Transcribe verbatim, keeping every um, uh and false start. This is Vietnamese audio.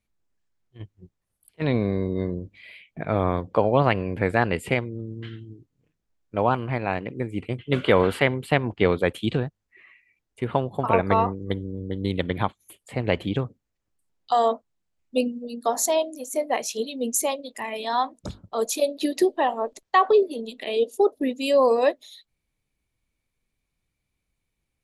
Ừ. Thế là ờ, cậu có dành thời gian để xem nấu ăn hay là những cái gì thế? Nhưng kiểu xem xem một kiểu giải trí thôi ấy. Chứ không không phải có là có mình mình mình nhìn để mình học, xem giải trí thôi. ờ mình mình có xem, thì xem giải trí thì mình xem những cái ờ, ở trên YouTube hoặc là TikTok ấy, thì những cái food review ấy